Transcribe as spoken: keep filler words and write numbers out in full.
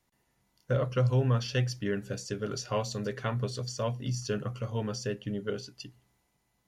The Oklahoma Shakespeare Festival is housed on the campus of Southeastern Oklahoma State University.